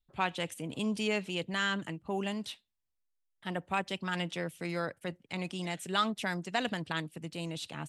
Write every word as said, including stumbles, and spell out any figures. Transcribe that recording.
projects in India, Vietnam, and Poland, and a project manager for your for Energinet's long-term development plan for the Danish gas